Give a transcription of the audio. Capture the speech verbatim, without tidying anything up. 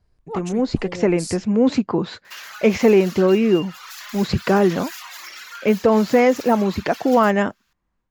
de What música, reports? excelentes músicos, excelente oído musical, ¿no? Entonces, la música cubana